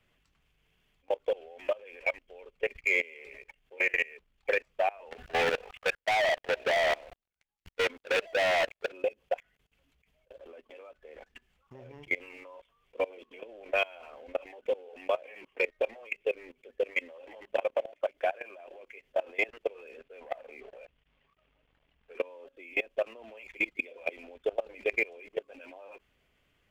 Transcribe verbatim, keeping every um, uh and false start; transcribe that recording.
motobomba de gran porte que fue prestado por, prestada por la empresa Selecta, la yerbatera, uh-huh. quien nos proveyó una, una motobomba en préstamo y se, se terminó de montar para sacar el agua que está dentro de ese barrio. ¿eh? Pero sigue estando muy crítica, hay muchas familias que hoy ya tenemos